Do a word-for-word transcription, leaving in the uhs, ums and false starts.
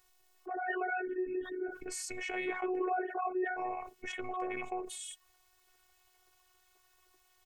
بس مش اي حد. اه مش للمبتدئين خالص.